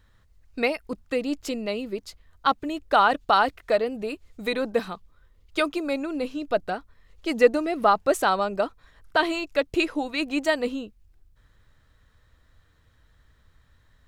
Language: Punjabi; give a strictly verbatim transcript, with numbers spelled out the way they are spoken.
ਮੈਂ ਉੱਤਰੀ ਚੇਨੱਈ ਵਿੱਚ ਆਪਣੀ ਕਾਰ ਪਾਰਕ ਕਰਨ ਦੇ ਵਿਰੁੱਧ ਹਾਂ ਕਿਉਂਕਿ ਮੈਨੂੰ ਨਹੀਂ ਪਤਾ ਕੀ ਜਦੋਂ ਮੈਂ ਵਾਪਸ ਆਵਾਂਗਾ ਤਾਂ ਇਹ ਇਕੱਠੀ ਹੋਵੇਗੀ ਜਾਂ ਨਹੀਂ।